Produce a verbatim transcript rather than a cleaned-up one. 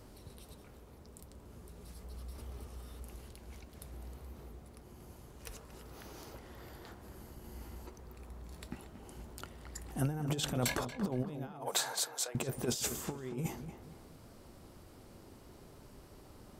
And then I'm just going to pop the wing out as soon as I get this free.